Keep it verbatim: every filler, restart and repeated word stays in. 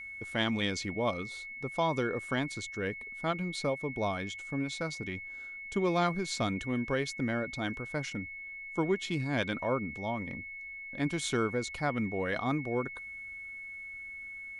The family as he was, the father of Francis Drake found himself obliged, from necessity, to allow his son to embrace the maritime profession, for which he had an ardent longing, and to serve as cabin boy on board